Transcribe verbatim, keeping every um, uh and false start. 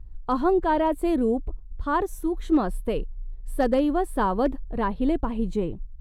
अहंकाराचे रूप फार सूक्ष्म असते, सदैव सावध राहिले पाहिजे.